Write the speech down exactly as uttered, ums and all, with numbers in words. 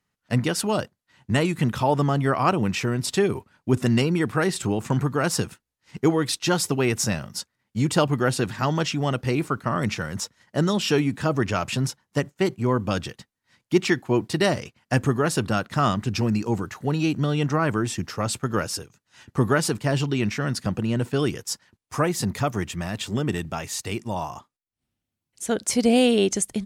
And guess what? Now you can call them on your auto insurance too with the Name Your Price tool from Progressive. It works just the way it sounds. You tell Progressive how much you want to pay for car insurance, and they'll show you coverage options that fit your budget. Get your quote today at Progressive dot com to join the over twenty-eight million drivers who trust Progressive. Progressive Casualty Insurance Company and Affiliates. Price and coverage match limited by state law. So today, just in